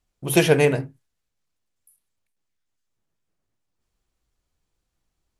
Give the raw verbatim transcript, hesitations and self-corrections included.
بوزيشن هنا.